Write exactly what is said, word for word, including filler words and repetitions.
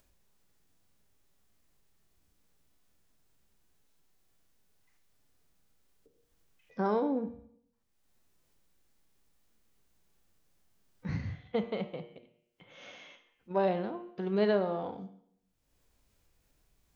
Oh. Bueno, primero,